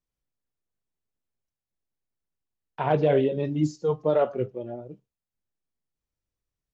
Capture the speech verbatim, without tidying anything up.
Ah, ya viene listo para preparar.